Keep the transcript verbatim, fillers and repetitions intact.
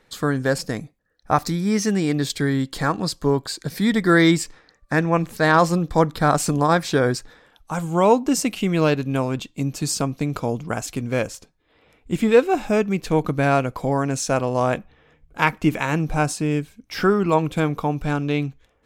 for investing. After years in the industry, countless books, a few degrees, and one thousand podcasts and live shows, I've rolled this accumulated knowledge into something called Rask Invest. If you've ever heard me talk about a core and a satellite, active and passive, true long-term compounding,